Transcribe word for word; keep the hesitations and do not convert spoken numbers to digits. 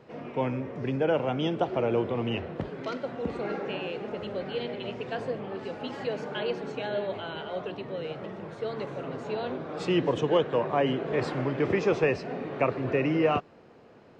con brindar herramientas para la autonomía. ¿Cuántos cursos de este, de este tipo tienen? En este caso es multioficios, ¿hay asociado a, a otro tipo de, de instrucción, de formación? Sí, por supuesto, hay, es multioficios, es carpintería,